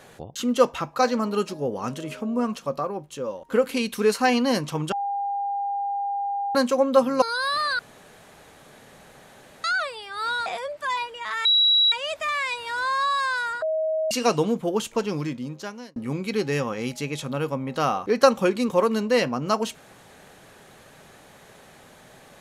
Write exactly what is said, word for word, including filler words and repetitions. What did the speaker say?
뭐? 심지어 밥까지 만들어주고 완전히 현모양처가 따로 없죠. 그렇게 이 둘의 사이는 점점 는 조금 더 흘러 에이지가 너무 보고 싶어진 우리 린짱은 용기를 내어 에이지에게 전화를 겁니다. 일단 걸긴 걸었는데 만나고 싶